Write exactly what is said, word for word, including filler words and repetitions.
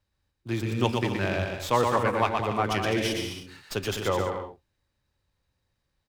There's nothing there. Sorry for having a lack of imagination to just go,